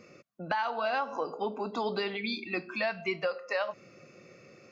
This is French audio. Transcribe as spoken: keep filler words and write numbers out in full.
Bauer regroupe autour de lui le club des docteurs.